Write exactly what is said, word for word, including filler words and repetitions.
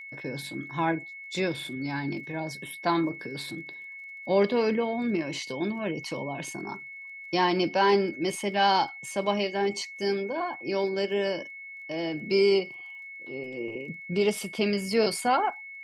Yapıyorsun, harcıyorsun, yani, biraz üstten bakıyorsun. Orada öyle olmuyor işte, onu öğretiyorlar sana. Yani, ben mesela sabah evden çıktığımda yolları, eee, bir, eee, birisi temizliyorsa